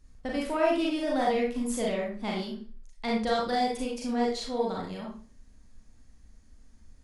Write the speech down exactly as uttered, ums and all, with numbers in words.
But before I give you the letter, consider, Hetty, and don't let it take too much hold on you.